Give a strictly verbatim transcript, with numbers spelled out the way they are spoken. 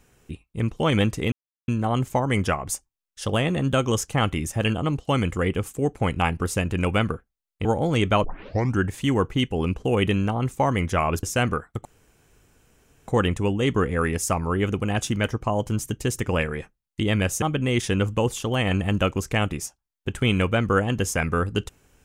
Employment in non-farming jobs. Chelan and Douglas counties had an unemployment rate of four point nine percent in November. There were only about one hundred fewer people employed in non-farming jobs in December, according to a labor area summary of the Wenatchee Metropolitan Statistical Area. The M S combination of both Chelan and Douglas counties. Between November and December, the